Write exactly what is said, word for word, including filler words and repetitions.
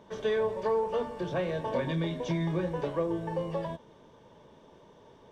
Still throws up his hand when he meets you in the road.